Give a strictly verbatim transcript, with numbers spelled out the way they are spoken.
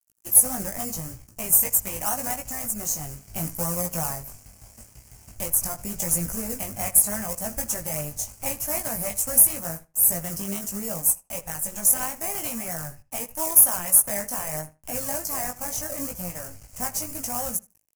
Cylinder engine, a six-speed automatic transmission, and four-wheel drive. Its top features include an external temperature gauge, a trailer hitch receiver, seventeen inch wheels, a passenger side vanity mirror, a full-size spare tire, a low tire pressure indicator, traction control